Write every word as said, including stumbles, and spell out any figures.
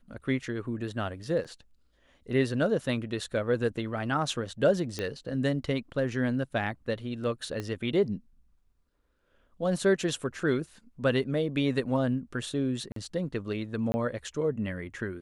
a creature who does not exist. It is another thing to discover that the rhinoceros does exist and then take pleasure in the fact that he looks as if he didn't. One searches for truth, but it may be that one pursues instinctively the more extraordinary truth.